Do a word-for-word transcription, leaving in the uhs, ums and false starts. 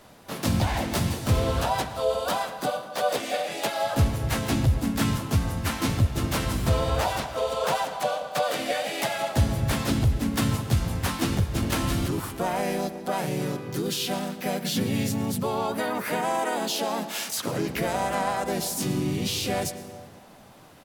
Поет, поет душа, как жизнь с Богом хороша, сколько радости и счастья.